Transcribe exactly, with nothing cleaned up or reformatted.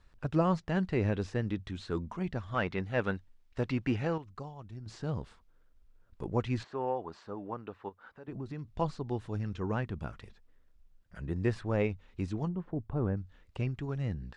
At last Dante had ascended to so great a height in heaven that he beheld God himself. But what he saw was so wonderful that it was impossible for him to write about it. And in this way his wonderful poem came to an end.